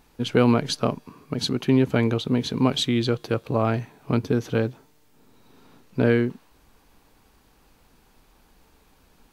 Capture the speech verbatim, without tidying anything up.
It's well mixed up. Mix it between your fingers, it makes it much easier to apply onto the thread. Now,